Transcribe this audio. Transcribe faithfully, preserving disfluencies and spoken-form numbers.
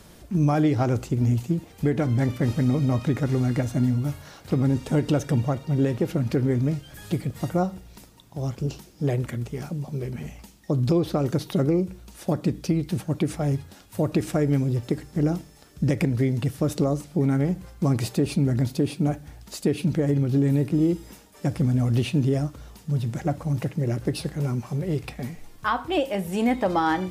माली हालत ठीक नहीं थी। बेटा बैंक बैंक में नौकरी कर लो, मैं कैसा नहीं होगा। तो मैंने थर्ड क्लास कंपार्टमेंट लेके फ्रंटियर रेल में टिकट पकड़ा और लैंड कर दिया बॉम्बे में। और दो साल का स्ट्रगल, तैंतालीस टू पैंतालीस, पैंतालीस में मुझे टिकट मिला डेक्कन ड्रीम की फर्स्ट क्लास पूना में। वहाँ के स्टेशन वैगन स्टेशन स्टेशन पे आई मुझे लेने के लिए, जाके मैंने ऑडिशन दिया, मुझे पहला कॉन्ट्रैक्ट मिला। पिक्चर का नाम हम एक हैं। आपने जीनत अमान,